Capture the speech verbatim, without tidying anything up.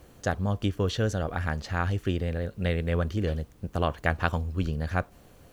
จัดมอบกิฟต์โวเชอร์สำหรับอาหารเช้าให้ฟรีในในในวันที่เหลือในตลอดการพักของคุณผู้หญิงนะครับ